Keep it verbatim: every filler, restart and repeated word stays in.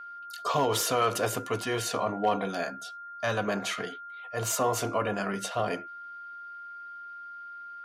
Cole served as a producer on "Wonderland", "Elementary", and "Songs in Ordinary Time".